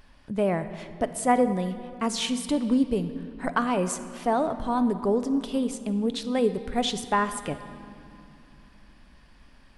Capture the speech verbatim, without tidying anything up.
There, but suddenly, as she stood weeping, her eyes fell upon the golden case in which lay the precious basket.